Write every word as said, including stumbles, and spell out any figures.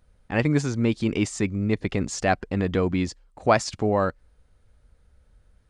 And I think this is making a significant step in Adobe's quest for